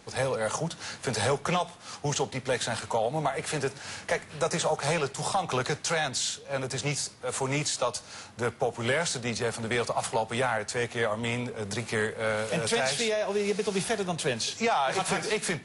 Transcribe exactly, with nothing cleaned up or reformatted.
Heel erg goed. Ik vind het heel knap hoe ze op die plek zijn gekomen. Maar ik vind het... Kijk, dat is ook hele toegankelijke trance. En het is niet uh, voor niets dat de populairste D J van de wereld de afgelopen jaren... twee keer Armin, uh, drie keer uh, En trance vind jij alweer... Je bent alweer verder dan trance? Ja, ik vind, ik vind